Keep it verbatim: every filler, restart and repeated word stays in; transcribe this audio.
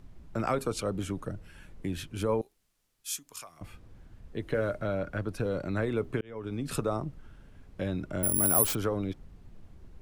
Een uitwedstrijd bezoeken is zo super gaaf. Ik uh, uh, heb het uh, een hele periode niet gedaan. En uh, mijn oudste zoon is